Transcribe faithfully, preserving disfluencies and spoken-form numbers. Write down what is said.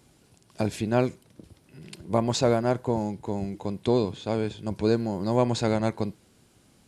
al final vamos a ganar con, con, con todos, ¿sabes? No podemos, no vamos a ganar con